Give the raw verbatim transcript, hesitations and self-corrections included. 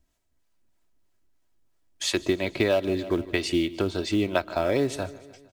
Usted tiene que darles golpecitos así en la cabeza